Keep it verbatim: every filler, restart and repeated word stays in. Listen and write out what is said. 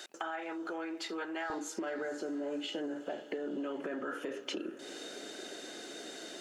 I am going to announce my resignation effective November fifteenth.